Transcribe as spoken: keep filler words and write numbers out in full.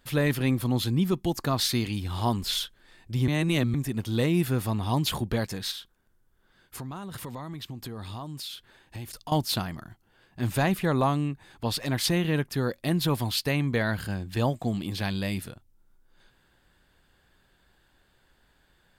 aflevering van onze nieuwe podcastserie Hans, die meeneemt in het leven van Hans Goubertus. Voormalig verwarmingsmonteur Hans heeft Alzheimer en vijf jaar lang was N R C-redacteur Enzo van Steenbergen welkom in zijn leven.